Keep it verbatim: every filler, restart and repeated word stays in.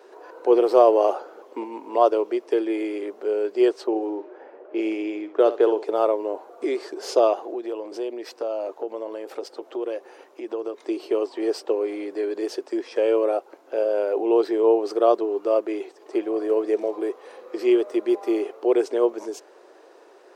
podržava mlade obitelji, djecu i grad Prelog je naravno i sa udjelom zemljišta, komunalne infrastrukture i dodatnih još dvjesto devedeset tisuća eura e, uložio u ovu zgradu da bi ti ljudi ovdje mogli živjeti i biti porezni obveznici.